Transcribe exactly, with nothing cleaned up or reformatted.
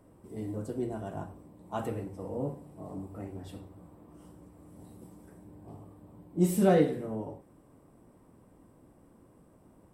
望みながらアドベントを迎えましょう。イスラエルの